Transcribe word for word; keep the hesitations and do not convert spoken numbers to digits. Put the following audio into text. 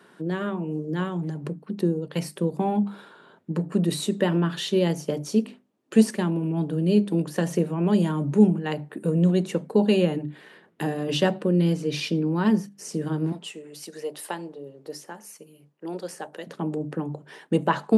On a on a on a beaucoup de restaurants, beaucoup de supermarchés asiatiques, plus qu'à un moment donné. Donc ça, c'est vraiment, il y a un boom. La cu- euh, nourriture coréenne, euh, japonaise et chinoise, si vraiment tu, si vous êtes fan de, de ça, c'est Londres, ça peut être un bon plan, quoi. Mais par contre,